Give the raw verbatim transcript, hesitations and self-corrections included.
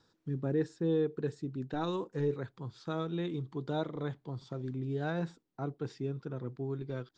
Me parece precipitado e irresponsable imputar responsabilidades al presidente de la República